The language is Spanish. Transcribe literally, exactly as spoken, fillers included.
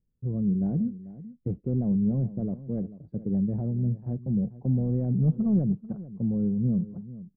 Con Hilario es que en la unión está la fuerza. O sea, querían dejar un mensaje como, como de, am- no solo de amistad, como de unión, pues.